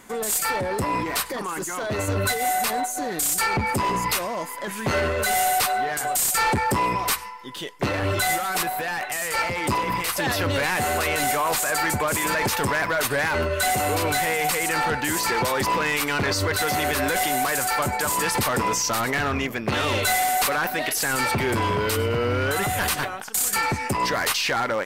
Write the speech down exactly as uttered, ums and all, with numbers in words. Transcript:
Like Kelly, yeah, that's on, the go. Size of Dave Henson. He plays golf every day. Yeah. You can't, yeah, he rhymed with that. Hey, hey, Dave Henson, Shabbat, playing golf. Everybody likes to rap, rap, rap. Boom, hey, Hayden produced it while he's playing on his Switch. Wasn't even looking, might have fucked up this part of the song. I don't even know, but I think it sounds good. Try Shadow.